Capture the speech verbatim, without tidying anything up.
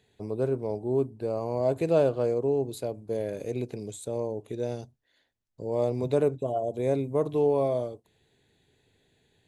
المدرب موجود، هو أكيد هيغيروه بسبب قلة المستوى وكده. هو المدرب بتاع الريال برضه هو